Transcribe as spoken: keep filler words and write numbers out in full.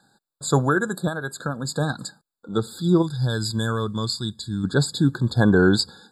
So where do the candidates currently stand? The field has narrowed mostly to just two contenders.